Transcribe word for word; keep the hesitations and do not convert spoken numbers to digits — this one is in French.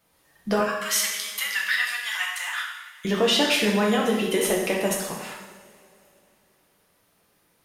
Dans l'impossibilité de prévenir la Terre, ils recherchent le moyen d'éviter cette catastrophe.